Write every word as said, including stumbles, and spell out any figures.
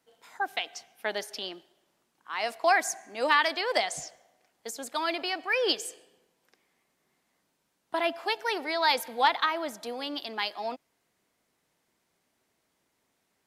perfect for this team. I, of course, knew how to do this. This was going to be a breeze. But I quickly realized what I was doing in my own